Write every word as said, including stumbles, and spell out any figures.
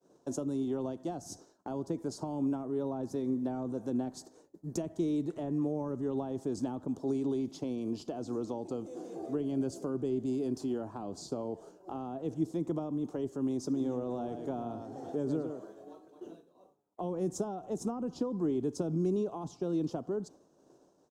and suddenly you're like, yes, I will take this home, not realizing now that the next decade and more of your life is now completely changed as a result of bringing this fur baby into your house. So uh, if you think about me, pray for me. Some of you are like, uh, is there, oh, it's, uh, it's not a chill breed. It's a mini Australian Shepherd.